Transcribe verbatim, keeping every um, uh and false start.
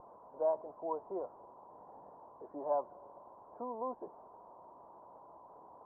back and forth here. If you have two lucid